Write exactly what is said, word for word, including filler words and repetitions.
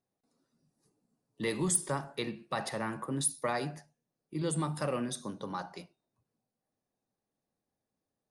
Le gusta el pacharán con Sprite y los macarrones con tomate.